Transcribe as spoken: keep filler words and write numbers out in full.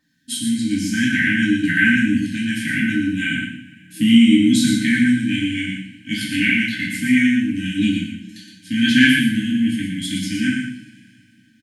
وزن الذات عمل وتعالى مختلف عن في موسم كامل اختلاعات حرفيا لغة. فأنا شايف إن أمر في المسلسلات